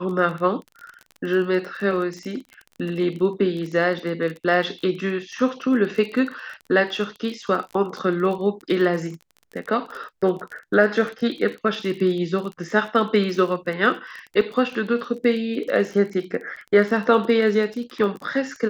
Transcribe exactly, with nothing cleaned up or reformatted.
En avant, je mettrais aussi les beaux paysages, les belles plages et du, surtout le fait que la Turquie soit entre l'Europe et l'Asie. D'accord? Donc, la Turquie est proche des pays, euro- de certains pays européens et proche de d'autres pays asiatiques. Il y a certains pays asiatiques qui ont presque